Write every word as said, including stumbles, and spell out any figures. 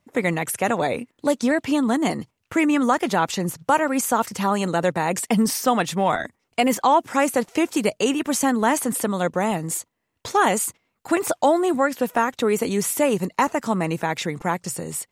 for your next getaway, like European linen, premium luggage options, buttery soft Italian leather bags, and so much more. And is all priced at fifty to eighty percent less than similar brands. Plus, Quince only works with factories that use safe and ethical manufacturing practices.